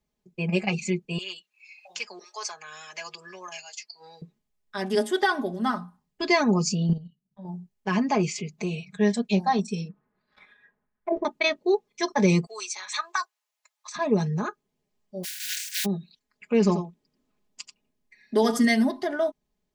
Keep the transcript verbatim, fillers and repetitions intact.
그때 내가 있을 때 어. 걔가 온 거잖아. 내가 놀러 오라 해가지고. 아, 네가 초대한 거구나. 초대한 거지. 어, 나 한 달 있을 때. 그래서 걔가 어, 이제 휴가 빼고 휴가 내고 이제 한 삼 박 사 일 왔나? 어. 어. 그래서 그래서 너가 지내는 호텔로?